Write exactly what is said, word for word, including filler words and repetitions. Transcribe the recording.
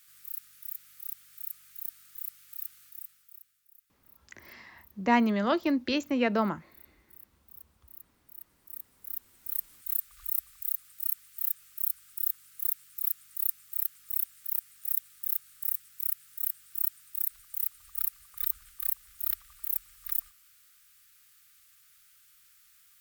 Даня Милохин, песня «Я дома».